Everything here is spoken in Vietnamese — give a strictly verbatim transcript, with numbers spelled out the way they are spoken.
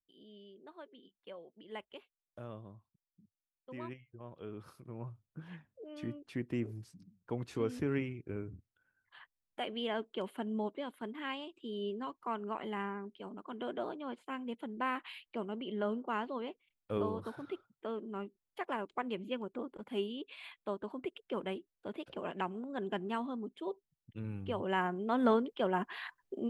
nó hơi bị kiểu bị lệch ấy, Ờ, đúng không? Siri đúng không? Ừ, đúng không? Truy, Ừ, truy tìm công chúa ừ. Siri. Ừ. Tại vì là kiểu phần một với ở phần hai ấy thì nó còn gọi là kiểu nó còn đỡ đỡ, nhưng mà sang đến phần ba kiểu nó bị lớn quá rồi ấy. Tớ Ừ. tớ không thích, tớ nói chắc là quan điểm riêng của tớ, tớ thấy tớ tớ không thích cái kiểu đấy, tớ thích kiểu là đóng gần gần nhau hơn một chút, Ừ. kiểu là nó lớn, kiểu là